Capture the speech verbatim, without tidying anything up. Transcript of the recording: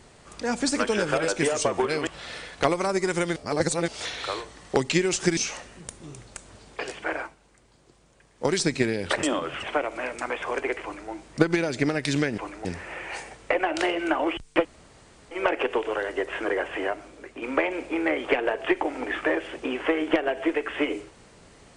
Ε, αφήστε και τον Ευρές και στους Εβραίους. Καλό βράδυ κύριε Φρεμίδη. Ο κύριος Χρήστος. Καλησπέρα. Ορίστε κύριε. Καλησπέρα, να με συγχωρείτε για τη φωνή μου. Δεν πειράζει και εμένα κλεισμένη. Ένα ναι, ένα όχι. Είναι αρκετό τώρα για τη συνεργασία. Οι μεν είναι γυαλατζοί κομμουνιστές, οι δε γυαλατζοί δεξιοί.